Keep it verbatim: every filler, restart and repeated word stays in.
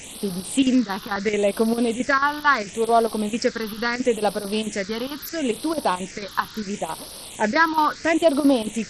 Quindi sindaca del comune di Talla, il tuo ruolo come vicepresidente della provincia di Arezzo e le tue tante attività. Abbiamo tanti argomenti